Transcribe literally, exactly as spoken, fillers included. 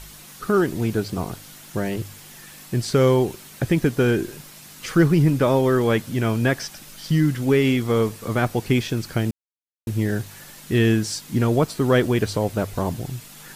currently does not, right? And so I think that the trillion dollar, like, you know, next huge wave of, of applications kind of here is, you know, what's the right way to solve that problem?